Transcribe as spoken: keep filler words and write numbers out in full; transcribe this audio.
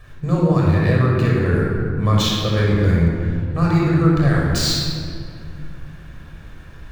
No one had ever given her much of anything, not even her parents.